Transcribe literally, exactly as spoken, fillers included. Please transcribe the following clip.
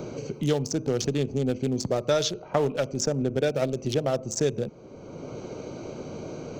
يوم ستة وعشرين اثنين ألفين وسبعة عشر حول اعتصام البراد على التي جمعت السادة